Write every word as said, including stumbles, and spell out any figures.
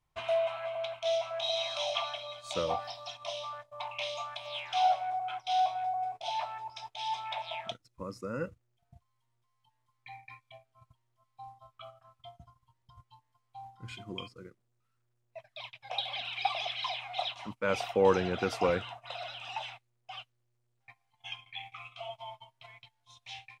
So let's pause that. Actually, hold on a second. I'm fast forwarding it this way.